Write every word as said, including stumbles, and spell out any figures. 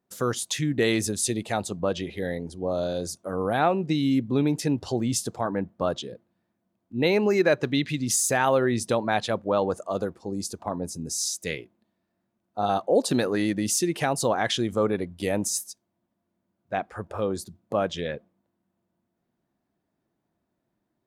first two days of city council budget hearings was around the Bloomington Police Department budget. Namely that the B P D salaries don't match up well with other police departments in the state. Uh, ultimately, the city council actually voted against that proposed budget.